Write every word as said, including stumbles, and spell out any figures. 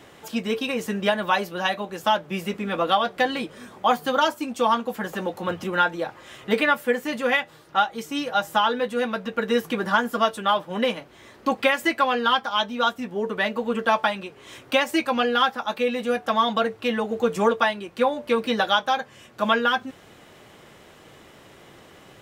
की देखी गई। सिंधिया ने बाईस विधायकों के साथ बीजेपी में बगावत कर ली और शिवराज सिंह चौहान को फिर से मुख्यमंत्री बना दिया। लेकिन अब फिर से जो है इसी साल में जो है मध्य प्रदेश के विधानसभा चुनाव होने हैं, तो कैसे कमलनाथ आदिवासी वोट बैंकों को जुटा पाएंगे, कैसे कमलनाथ अकेले जो है तमाम वर्ग के लोगों को जोड़ पाएंगे। क्यों? क्योंकि लगातार कमलनाथ